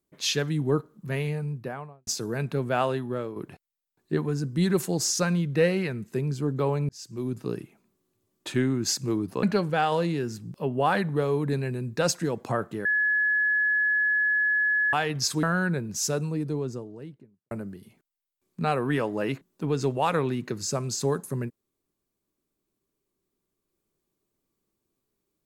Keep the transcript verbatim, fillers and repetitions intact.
Chevy work van down on Sorrento Valley Road. It was a beautiful sunny day and things were going smoothly. Too smoothly. Sorrento Valley is a wide road in an industrial park area. Wide sweep turn and suddenly there was a lake in front of me. Not a real lake. There was a water leak of some sort from an